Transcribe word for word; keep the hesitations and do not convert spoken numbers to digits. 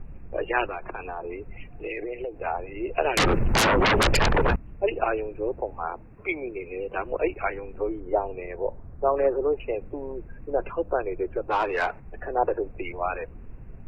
ရတာခန္ဓာတွေလေပင်လှုပ်တာတွေအဲ့ဒါတွေအဲ့ဒီအာယုံကြောပုံမှာပြီးမိနေတယ်ဒါမှမဟုတ်အဲ့ဒီအာယုံကြောကြီးရောင်နေပေါ့ရောင်နေဆိုလို့ရှိရင်သူကထောက်ပံ့နေတဲ့ကြွသားတွေကခန္ဓာတစ်ခုတည်သွားတယ်